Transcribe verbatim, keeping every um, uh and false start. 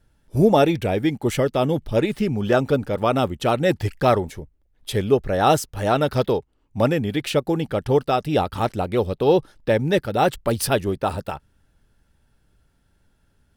હું મારી ડ્રાઇવિંગ કુશળતાનું ફરીથી મૂલ્યાંકન કરવાના વિચારને ધિક્કારું છું. છેલ્લો પ્રયાસ ભયાનક હતો. મને નિરીક્ષકોની કઠોરતાથી આઘાત લાગ્યો હતો, તેમને કદાચ પૈસા જોઈતા હતા.